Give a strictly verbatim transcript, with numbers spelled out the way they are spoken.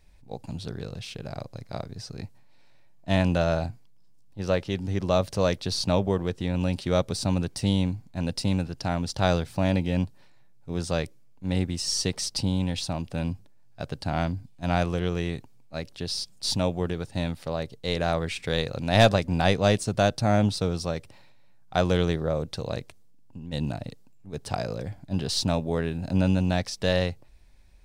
Volcom's the realest shit out, like, obviously. And uh, he's like, he'd, he'd love to, like, just snowboard with you and link you up with some of the team. And the team at the time was Tyler Flanagan, who was, like, maybe sixteen or something at the time. And I literally, like, just snowboarded with him for, like, eight hours straight. And they had, like, night lights at that time, so it was, like, I literally rode till, like, midnight with Tyler and just snowboarded. And then the next day,